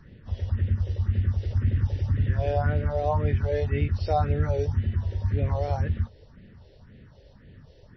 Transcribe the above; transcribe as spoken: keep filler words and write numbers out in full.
Yeah, they're always ready to eat side of the road. Be alright.